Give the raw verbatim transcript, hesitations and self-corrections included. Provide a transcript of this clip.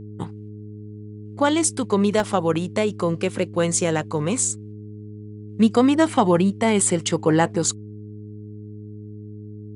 ¿Cuál es tu comida favorita y con qué frecuencia la comes? Mi comida favorita es el chocolate oscuro.